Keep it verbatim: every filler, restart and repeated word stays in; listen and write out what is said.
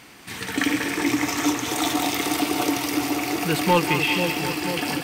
The small fish.